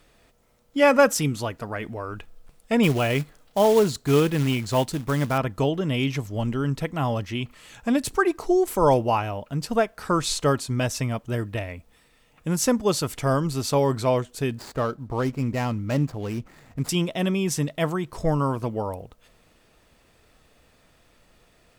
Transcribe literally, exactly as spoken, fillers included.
Yeah, that seems like the right word. Anyway, all is good and the Exalted bring about a golden age of wonder and technology, and it's pretty cool for a while until that curse starts messing up their day. In the simplest of terms, the Solar Exalted start breaking down mentally and seeing enemies in every corner of the world.